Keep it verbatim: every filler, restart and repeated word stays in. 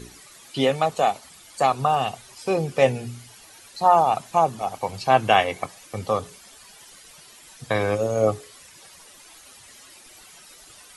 เพี้ยนมาจากจาม่าซึ่งเป็นผ้าผ้าบ่าของชาติใดครับคุณต้นเออ